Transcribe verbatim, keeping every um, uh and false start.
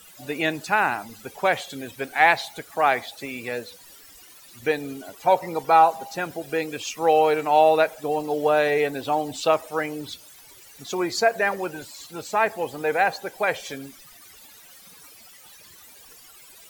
the end times. The question has been asked to Christ. He has been talking about the temple being destroyed and all that going away and His own sufferings. And so He sat down with His disciples and they've asked the question,